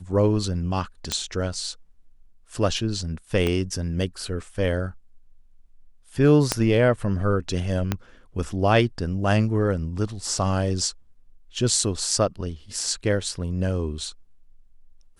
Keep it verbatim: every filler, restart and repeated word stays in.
rose in mock distress, flushes and fades and makes her fair, fills the air from her to him with light and languor and little sighs, just so subtly he scarcely knows.